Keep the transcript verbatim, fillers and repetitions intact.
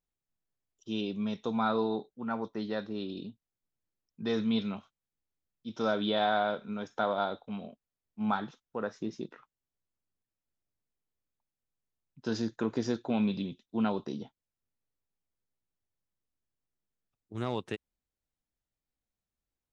que me he tomado una botella de, de Smirnoff y todavía no estaba como mal, por así decirlo. Entonces creo que ese es como mi límite, una botella. Una botella.